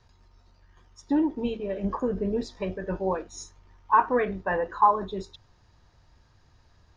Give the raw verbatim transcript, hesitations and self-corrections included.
Student media include the newspaper "The Voice", operated by the college's